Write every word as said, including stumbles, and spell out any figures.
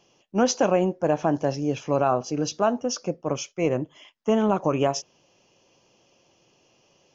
No és terreny per a fantasies florals i les plantes que prosperen tenen la coriàcia.